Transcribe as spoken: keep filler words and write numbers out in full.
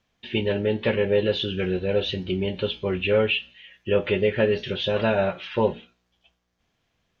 Finalmente revela sus verdaderos sentimientos por George, lo que deja destrozada a Phoebe.